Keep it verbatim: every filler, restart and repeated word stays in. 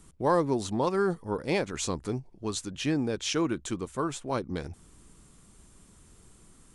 Warrigal's mother or aunt or something was the jinn that showed it to the first white men.